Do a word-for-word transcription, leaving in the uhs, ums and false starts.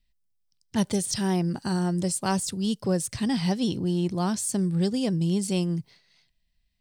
at this time. Um, this last week was kind of heavy. We lost some really amazing